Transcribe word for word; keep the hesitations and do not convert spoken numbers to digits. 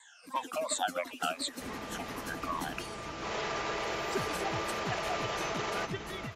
Of course I recognize you. Fool, go ahead.